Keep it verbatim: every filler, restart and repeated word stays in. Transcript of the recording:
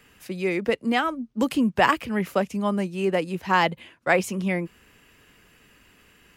for you. But now looking back and reflecting on the year that you've had racing here in